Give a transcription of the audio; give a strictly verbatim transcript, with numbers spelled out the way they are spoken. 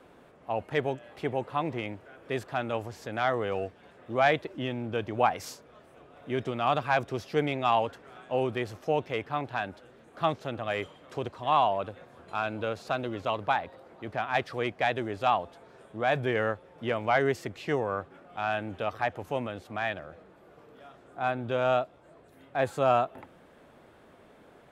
or people, people counting this kind of scenario right in the device. You do not have to streaming out all this four K content constantly to the cloud and uh, send the result back. You can actually get the result right there in a very secure and uh, high performance manner. And uh, as a